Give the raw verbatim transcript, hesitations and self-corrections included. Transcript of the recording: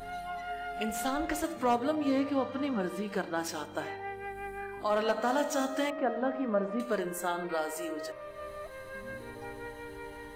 इंसान के साथ प्रॉब्लम यह है कि वो अपनी मर्जी करना चाहता है और अल्लाह ताला चाहते हैं कि अल्लाह की मर्जी पर इंसान राजी हो जाए।